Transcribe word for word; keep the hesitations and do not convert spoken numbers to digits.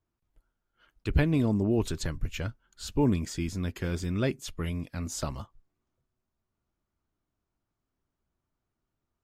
Depending on the water temperature, spawning season occurs in late spring and summer.